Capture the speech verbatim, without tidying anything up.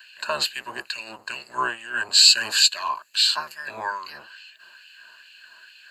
Sometimes people get told, don't worry, you're in safe stocks. Or, yeah.